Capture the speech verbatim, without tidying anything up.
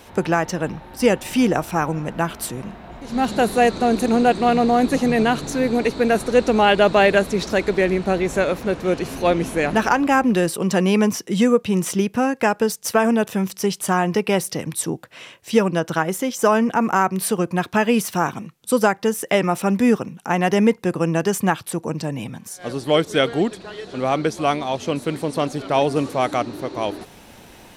Begleiterin. Sie hat viel Erfahrung mit Nachtzügen. Ich mache das seit neunzehnhundertneunundneunzig in den Nachtzügen und ich bin das dritte Mal dabei, dass die Strecke Berlin-Paris eröffnet wird. Ich freue mich sehr. Nach Angaben des Unternehmens European Sleeper gab es zweihundertfünfzig zahlende Gäste im Zug. vierhundertdreißig sollen am Abend zurück nach Paris fahren. So sagt es Elmar van Buren, einer der Mitbegründer des Nachtzugunternehmens. Also es läuft sehr gut und wir haben bislang auch schon fünfundzwanzigtausend Fahrkarten verkauft.